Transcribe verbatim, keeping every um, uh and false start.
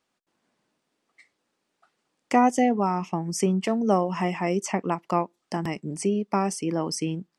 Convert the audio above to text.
家姐話紅線中路係喺赤鱲角，但係唔知巴士路線